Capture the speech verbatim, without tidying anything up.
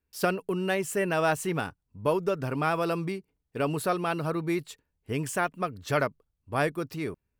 सन् उन्नाइस सय नवासीमा बौद्ध धर्मावलम्बी र मुसलमानहरूबिच हिंसात्मक झडप भएको थियो।